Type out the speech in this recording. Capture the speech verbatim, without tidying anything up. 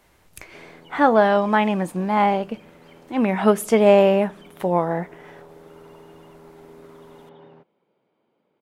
Hello, my name is Meg. I'm your host today for